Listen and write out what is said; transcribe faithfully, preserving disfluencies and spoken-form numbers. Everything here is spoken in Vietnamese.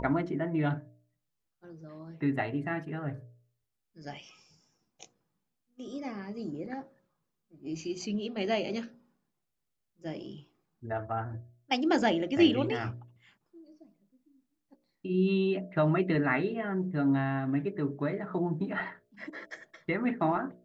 Cảm ơn chị rất nhiều. Được rồi. Từ giấy thì sao chị ơi? Giấy. Nghĩ là gì ấy đó. Suy, suy nghĩ mấy giày đã nhá. Giày. Dạ vâng. Này nhưng mà giày là cái giày gì luôn đi? Thì thường mấy từ lấy thường mấy cái từ cuối là không có nghĩa. Thế mới khó.